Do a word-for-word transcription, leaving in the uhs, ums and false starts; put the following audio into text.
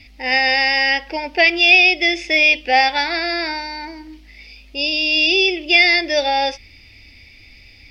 accompagné de ses parents, il viendra